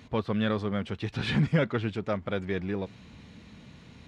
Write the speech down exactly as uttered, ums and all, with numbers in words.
potom nerozumiem, čo tieto ženy akože čo tam predviedli.